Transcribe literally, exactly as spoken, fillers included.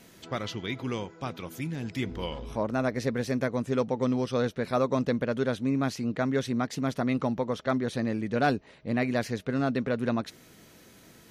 Para su vehículo, patrocina el tiempo. Jornada que se presenta con cielo poco nuboso despejado, con temperaturas mínimas sin cambios y máximas también con pocos cambios en el litoral. En Águila se espera una temperatura máxima